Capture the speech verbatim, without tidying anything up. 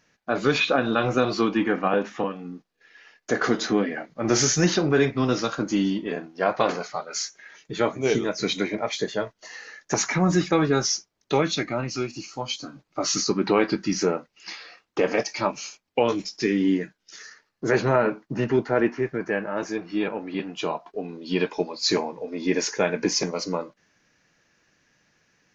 erwischt einen langsam so die Gewalt von der Kultur her. Und das ist nicht unbedingt nur eine Sache, die in Japan der Fall ist. Ich war auch in Nee, China das zwischendurch mit Abstecher. Das kann man sich, glaube ich, als Deutscher gar nicht so richtig vorstellen, was es so bedeutet, diese, der Wettkampf und die, sag ich mal, die Brutalität, mit der in Asien hier um jeden Job, um jede Promotion, um jedes kleine bisschen, was man